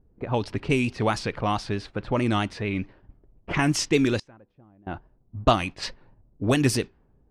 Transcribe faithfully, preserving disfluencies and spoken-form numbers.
holds the key to asset classes for twenty nineteen. Can stimulus out of China bite? When does it